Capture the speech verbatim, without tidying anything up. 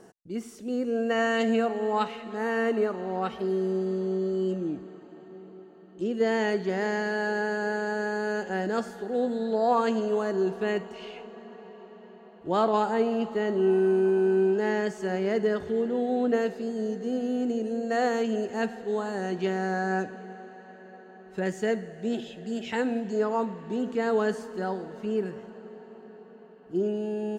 بسم الله الرحمن الرحيم إذا جاء نصر الله والفتح ورأيت الناس يدخلون في دين الله أفواجا فسبح بحمد ربك واستغفره إن